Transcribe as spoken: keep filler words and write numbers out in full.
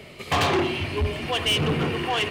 Não pone, não pone